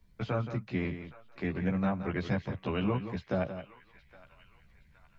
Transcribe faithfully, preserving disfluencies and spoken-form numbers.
restaurante que, que vendieron una hamburguesa de Portobelo que está